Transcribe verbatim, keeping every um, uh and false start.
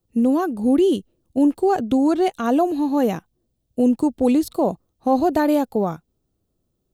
ᱱᱚᱶᱟ ᱜᱷᱩᱲᱤ ᱩᱱᱠᱩᱣᱟᱜ ᱫᱩᱣᱟᱹᱨ ᱨᱮ ᱟᱞᱚᱢ ᱦᱚᱦᱚᱭᱟ ᱾ ᱩᱱᱠᱩ ᱯᱩᱞᱤᱥ ᱠᱚ ᱦᱚᱦᱚ ᱫᱟᱲᱮ ᱟᱠᱚᱣᱟ ᱾